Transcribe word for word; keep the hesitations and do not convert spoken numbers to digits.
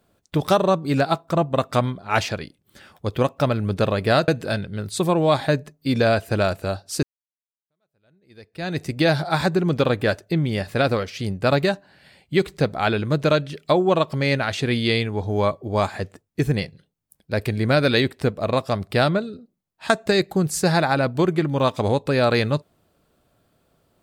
تقرب إلى أقرب رقم عشري، وترقم المدرجات بدءا من صفر واحد إلى ثلاثة ستة. إذا كان اتجاه أحد المدرجات مئة وثلاثة وعشرين درجة، يكتب على المدرج أول رقمين عشريين وهو واحد اثنين. لكن لماذا لا يكتب الرقم كامل؟ حتى يكون سهل على برج المراقبة والطيارين